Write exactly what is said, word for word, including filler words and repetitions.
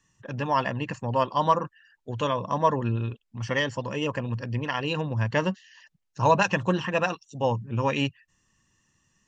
قدموا على امريكا في موضوع القمر، وطلعوا القمر والمشاريع الفضائيه وكانوا متقدمين عليهم وهكذا. فهو بقى كان كل حاجه بقى الاخبار اللي هو ايه،